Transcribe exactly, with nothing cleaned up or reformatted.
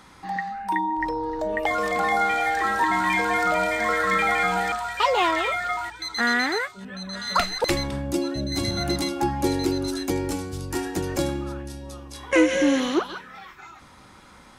Hello. Ah.